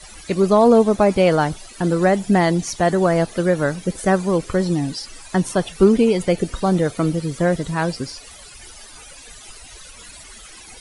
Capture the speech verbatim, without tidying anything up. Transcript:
It was all over by daylight, and the red men sped away up the river with several prisoners, and such booty as they could plunder from the deserted houses.